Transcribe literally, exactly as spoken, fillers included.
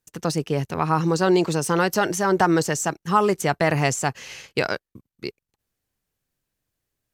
tosi kiehtova hahmo. Se on niin kuin sä sanoit, se on, se on tämmöisessä hallitsijaperheessä, jo,